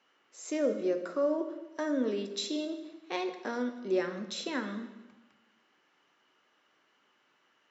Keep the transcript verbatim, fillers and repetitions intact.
Sylvia called Ng Li Qin and Ng Liangqiang.